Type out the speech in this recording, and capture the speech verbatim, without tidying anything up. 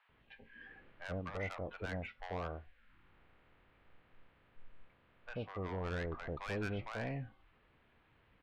and brush up the next four. This will go very quickly this way.